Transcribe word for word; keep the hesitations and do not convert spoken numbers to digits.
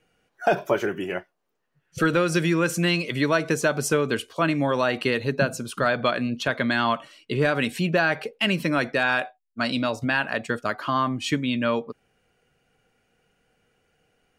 Pleasure to be here. For those of you listening, if you like this episode, there's plenty more like it. Hit that subscribe button. Check them out. If you have any feedback, anything like that, my email is matt at drift dot com. Shoot me a note.